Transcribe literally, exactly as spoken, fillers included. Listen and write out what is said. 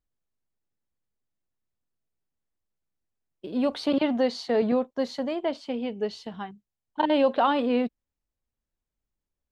Yok, şehir dışı, yurt dışı değil de şehir dışı hani. Hani yok, ay,